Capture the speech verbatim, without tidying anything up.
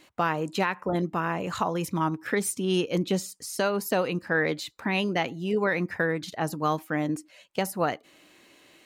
by Jacqueline, by Holly's mom, Christy, and just so, so encouraged, praying that you were encouraged as well, friends. Guess what?